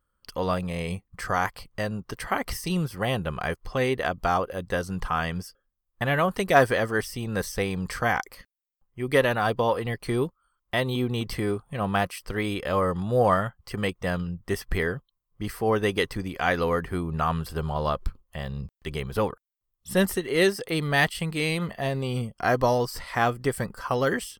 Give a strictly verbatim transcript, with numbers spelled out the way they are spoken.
along a track, and the track seems random. I've played about a dozen times, and I don't think I've ever seen the same track. You get an eyeball in your queue, and you need to, you know, match three or more to make them disappear before they get to the Eye Lord, who noms them all up, and the game is over. Since it is a matching game and the eyeballs have different colors,